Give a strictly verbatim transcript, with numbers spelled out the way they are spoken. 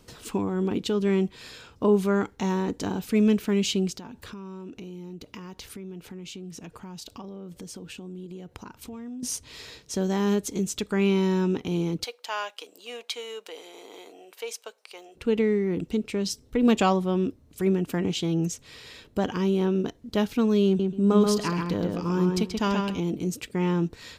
for my children over at uh, freeman furnishings dot com and at Freeman Furnishings across all of the social media platforms. So that's Instagram and TikTok and YouTube and Facebook and Twitter and Pinterest, pretty much all of them, Freeman Furnishings. But I am definitely most, most active, active on TikTok, TikTok and Instagram.